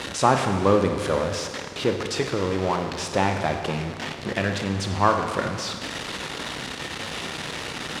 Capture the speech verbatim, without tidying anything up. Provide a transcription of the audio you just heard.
Aside from loathing Phyllis, he had particularly wanted to stag that game and entertain some Harvard friends.